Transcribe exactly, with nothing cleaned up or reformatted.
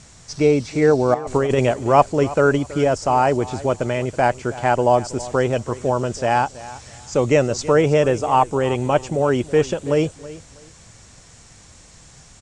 This gauge here, we're operating at roughly thirty P S I, which is what the manufacturer catalogs the spray head performance at. So again, the spray head is operating much more efficiently.